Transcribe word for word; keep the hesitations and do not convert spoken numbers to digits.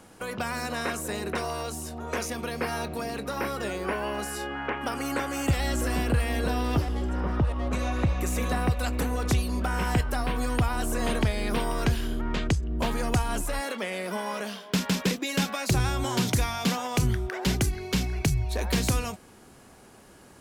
Hoy van a ser dos, yo siempre me acuerdo de vos. Mami, no mires ese reloj, que si la otra tuvo chimba, esta obvio va a ser mejor. Obvio va a ser mejor. Baby, la pasamos cabrón, sé que solo